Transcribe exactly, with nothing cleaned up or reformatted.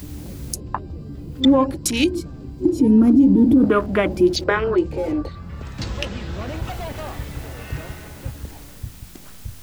Wuok tich, chieng' ma ji duto dok ga tich bang' weekend.